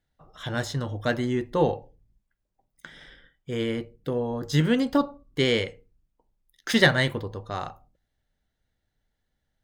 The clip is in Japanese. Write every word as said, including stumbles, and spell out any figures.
話の他で言うと、えー、っと、自分にとって苦じゃないこととか、